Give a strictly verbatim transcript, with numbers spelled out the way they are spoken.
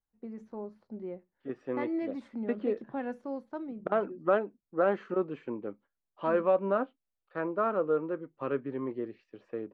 birisi olsun diye. Sen ne Kesinlikle. düşünüyorsun? Peki Peki parası olsa mıydı ben diyorsun? ben ben şunu düşündüm. Hı. Hayvanlar kendi aralarında bir para birimi geliştirseydi.